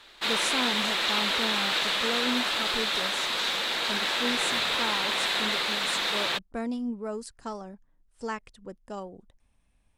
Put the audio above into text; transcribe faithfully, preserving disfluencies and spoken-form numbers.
The sun had gone down, a glowing copper disk, and the fleecy clouds in the east were a burning rose color, flecked with gold.